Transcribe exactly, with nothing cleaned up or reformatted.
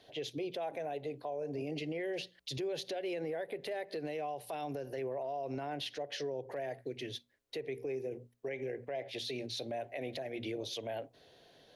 Just me talking, I did call in the engineers to do a study and the architect, and they all found that they were all non-structural crack, which is typically the regular cracks you see in cement anytime you deal with cement.